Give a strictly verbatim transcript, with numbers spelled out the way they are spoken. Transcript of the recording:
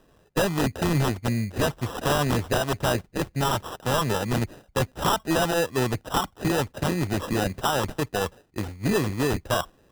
every team has been just as strong as advertised, if not stronger. I mean, the top level, or the top tier of teams this year in college football is really, really tough.